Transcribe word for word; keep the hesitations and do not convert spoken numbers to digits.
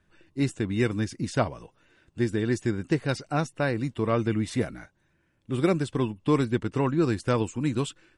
este viernes y sábado, desde el este de Texas hasta el litoral de Luisiana. Los grandes productores de petróleo de Estados Unidos